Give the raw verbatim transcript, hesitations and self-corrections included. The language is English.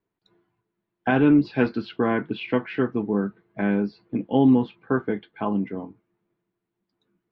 Adams has described the structure of the work as "an almost perfect palindrome".